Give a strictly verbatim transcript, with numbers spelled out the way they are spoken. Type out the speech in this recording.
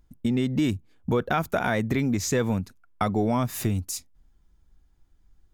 in a day, but after I drink the seventh, I go wan faint.